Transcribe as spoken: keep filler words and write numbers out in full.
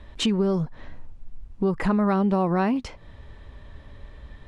She will... will come around all right?